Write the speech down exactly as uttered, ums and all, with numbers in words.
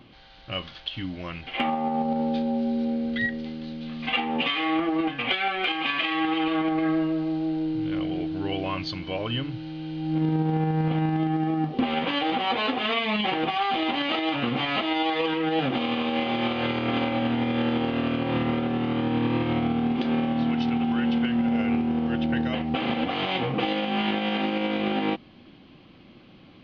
of Q one. Now we'll roll on some volume.